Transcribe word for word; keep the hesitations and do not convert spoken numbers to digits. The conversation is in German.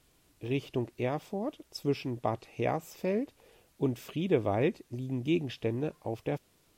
Richtung Erfurt zwischen Bad Hersfeld und Friedewald liegen Gegenstände auf der